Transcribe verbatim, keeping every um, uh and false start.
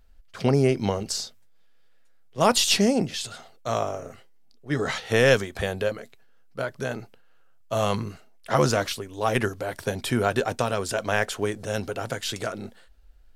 twenty-eight months. Lots changed. Uh, we were heavy pandemic back then. Um, I was actually lighter back then too. I, did, I thought I was at max weight then, but I've actually gotten